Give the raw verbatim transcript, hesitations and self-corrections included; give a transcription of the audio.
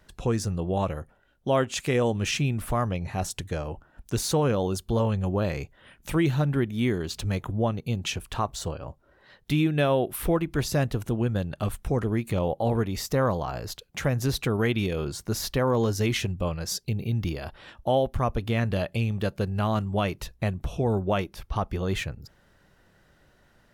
poison the water. Large-scale machine farming has to go. The soil is blowing away. three hundred years to make one inch of topsoil. Do you know forty percent of the women of Puerto Rico already sterilized? Transistor radios, the sterilization bonus in India, all propaganda aimed at the non-white and poor white populations.